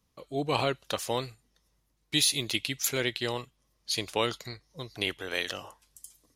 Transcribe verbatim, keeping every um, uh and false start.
Oberhalb davon bis in die Gipfelregion sind Wolken- und Nebelwälder.